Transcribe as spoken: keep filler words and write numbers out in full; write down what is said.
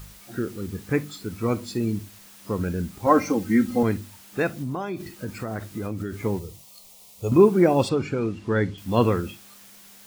accurately depicts the drug scene from an impartial viewpoint that might attract younger children. The movie also shows Greg's mother's